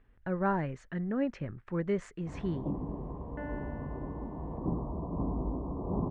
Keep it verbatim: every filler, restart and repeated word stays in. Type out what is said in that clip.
Arise, anoint him, for this is he.